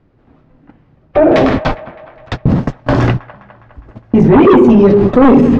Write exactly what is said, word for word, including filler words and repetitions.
He's very easy here. Please.